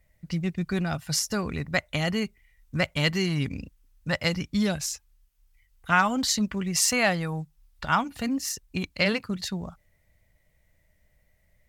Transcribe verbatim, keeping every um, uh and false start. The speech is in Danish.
fordi vi begynder at forstå lidt, hvad er det, hvad er det, hvad er det i os? Dragen symboliserer jo, dragen findes i alle kulturer.